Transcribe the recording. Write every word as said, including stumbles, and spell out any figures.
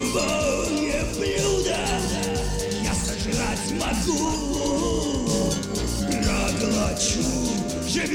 Любовные блюда я сожрать могу, проглочу.